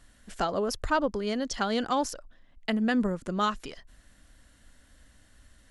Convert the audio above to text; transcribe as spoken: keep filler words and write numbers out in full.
The fellow was probably an Italian also, and a member of the Mafia.